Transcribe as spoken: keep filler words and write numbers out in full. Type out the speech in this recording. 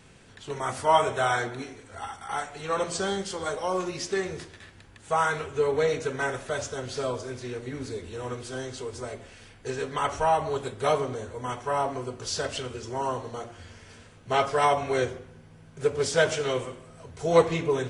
So my father died. We, I, I, you know what I'm saying? So like all of these things find their way to manifest themselves into your music. You know what I'm saying? So it's like, is it my problem with the government, or my problem with the perception of Islam, or my my problem with the perception of poor people in